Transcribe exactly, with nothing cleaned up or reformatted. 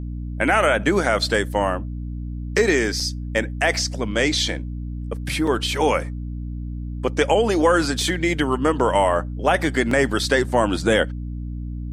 And now that I do have State Farm, it is an exclamation of pure joy. But the only words that you need to remember are, like a good neighbor, State Farm is there.